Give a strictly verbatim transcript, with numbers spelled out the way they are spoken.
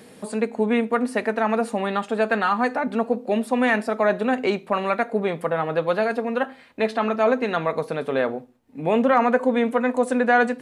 কোশ্চেনটি খুবই ইম্পর্টেন্ট, সেক্ষেত্রে আমাদের সময় নষ্ট যাতে না হয় তার জন্য খুব কম সময়ে অ্যান্সার করার জন্য এই ফর্মুলাটা খুব ইম্পর্টেন্ট আমাদের। বোঝা গেছে বন্ধুরা? নেক্সট আমরা তাহলে তিন নম্বর কোশ্চেনে চলে যাবো। বন্ধুরা আমাদের খুব ইম্পর্টেন্ট কোশ্চেনটি দেওয়া রয়েছে